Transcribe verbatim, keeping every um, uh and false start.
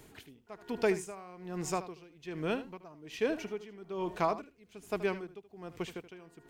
krwi. Tak tutaj w zamian za to, że idziemy, badamy się, przychodzimy do kadr i przedstawiamy dokument poświadczający